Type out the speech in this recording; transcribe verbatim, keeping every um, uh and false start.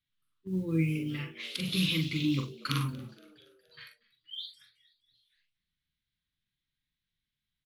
Buena, este gente loca.